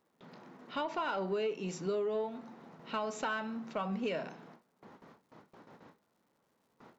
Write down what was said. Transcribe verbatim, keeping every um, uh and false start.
How far away is Lorong How Sun from here?